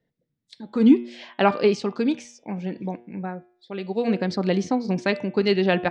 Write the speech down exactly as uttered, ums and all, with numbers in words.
connu. Alors, et sur le comics, en, bon, on va, sur les gros, on est quand même sur de la licence, donc c'est vrai qu'on connaît déjà le personnage.